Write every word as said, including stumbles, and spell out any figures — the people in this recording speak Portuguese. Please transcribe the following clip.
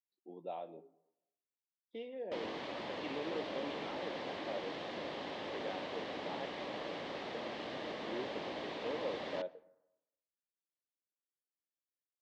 o dado. Que em números nominais, né, cara, se pegar a quantidade, grupo de pessoas, cara